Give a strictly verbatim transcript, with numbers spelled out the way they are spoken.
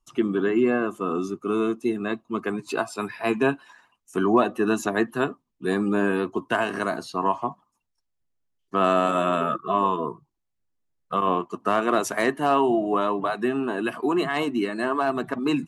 إسكندرية، فذكرياتي هناك ما كانتش أحسن حاجة في الوقت ده ساعتها، لأن كنت هغرق الصراحة. ف اه اه كنت هغرق ساعتها و- وبعدين لحقوني عادي، يعني انا ما ما كملت.